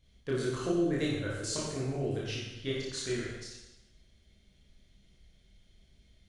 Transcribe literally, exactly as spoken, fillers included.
There was a call within her for something more than she'd yet experienced.